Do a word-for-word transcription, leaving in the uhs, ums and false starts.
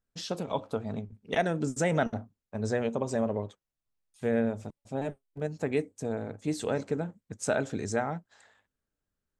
مش شاطر اكتر يعني يعني زي ما انا يعني زي ما يعتبر زي ما انا برضه. ف- ف- فاهم انت جيت آه، في سؤال كده اتسأل في الإذاعة،